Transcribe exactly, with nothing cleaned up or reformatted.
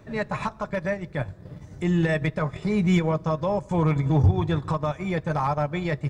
لن يتحقق ذلك إلا بتوحيد وتضافر الجهود القضائية العربية